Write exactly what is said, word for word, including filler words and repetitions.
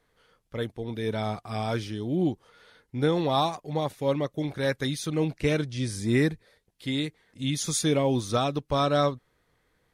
para empoderar a A G U, não há uma forma concreta. Isso não quer dizer que isso será usado para